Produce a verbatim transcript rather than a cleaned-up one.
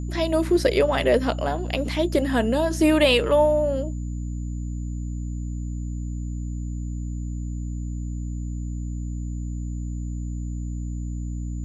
thấy núi Phú Sĩ ở ngoài đời thật lắm. Anh thấy trên hình nó siêu đẹp luôn.